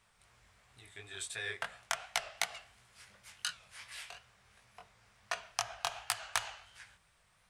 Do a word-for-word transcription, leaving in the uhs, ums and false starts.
you can just take